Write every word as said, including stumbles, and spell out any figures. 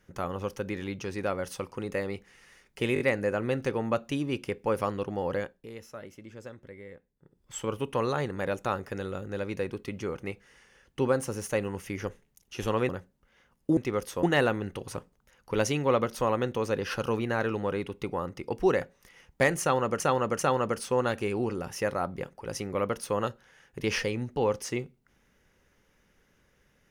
una sorta di religiosità verso alcuni temi che li rende talmente combattivi che poi fanno rumore. E sai, si dice sempre che, soprattutto online, ma in realtà anche nel, nella vita di tutti i giorni, tu pensa se stai in un ufficio, ci sono venti persone, una è lamentosa, quella singola persona lamentosa riesce a rovinare l'umore di tutti quanti. Oppure pensa a una, persa- una, persa- una persona che urla, si arrabbia, quella singola persona riesce a imporsi